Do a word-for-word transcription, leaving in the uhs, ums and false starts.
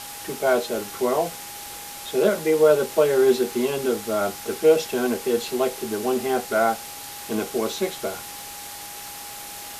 two parts out of twelve. So that would be where the player is at the end of uh, the first turn if they had selected the one half bar and the four six bar.